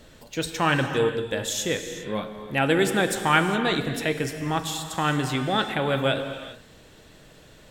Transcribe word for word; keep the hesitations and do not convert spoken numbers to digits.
just trying to build the best ship. Right. Now, there is no time limit. You can take as much time as you want. However,